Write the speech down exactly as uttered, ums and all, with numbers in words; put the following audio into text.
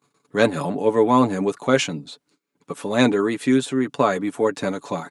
Rehnhelm overwhelmed him with questions, but Philander refused to reply before ten o'clock.